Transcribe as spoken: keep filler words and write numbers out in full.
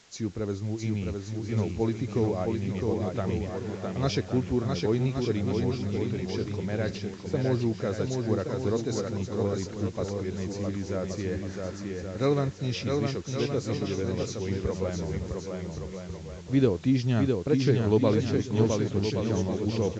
si ju prevezmú iní, inou politikou a inými hodnotami. A naše kultúrne vojny, ktorými umožnili všetko merať, sa môžu ukázať skôr ako groteskný kolorit úpadku jednej civilizácie. Relevantnejší zvyšok sveta sa bude venovať svojim problémom. Video týždňa, prečo je globalizmus neuskutočniteľnou utopiou.